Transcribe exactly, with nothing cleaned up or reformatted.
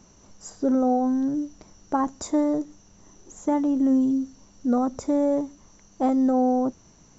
Sloan, Butter, Sally Louise, North, and North.